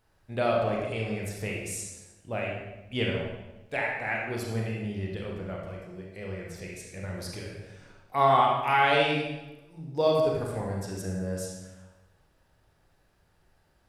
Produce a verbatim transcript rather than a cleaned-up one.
up like the alien's face, like, you know, that that was when it needed to open up like the alien's face, and I was good. Uh, I love the performances in this.